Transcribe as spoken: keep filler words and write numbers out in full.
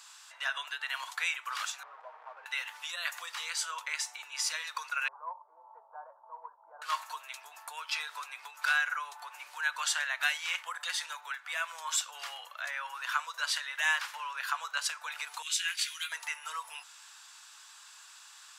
de a dónde tenemos que ir, porque si no nos vamos a perder. Y ya después de eso es iniciar el contrarreloj e intentar no golpearnos con ningún coche, con ningún carro, con ninguna cosa de la calle, porque si nos golpeamos o, eh, o dejamos de acelerar o dejamos de hacer cualquier cosa, seguramente no lo cumplimos.